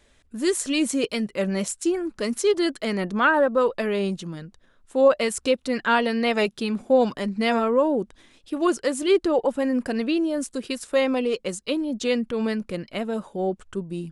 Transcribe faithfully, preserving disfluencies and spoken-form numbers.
This Lizzie and Ernestine considered an admirable arrangement, for as Captain Allen never came home and never wrote, he was as little of an inconvenience to his family as any gentleman can ever hope to be.